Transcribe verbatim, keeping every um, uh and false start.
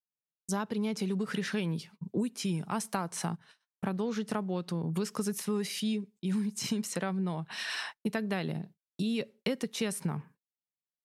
за принятие любых решений. Уйти, остаться, продолжить работу, высказать свое фи и уйти все равно и так далее. И это честно.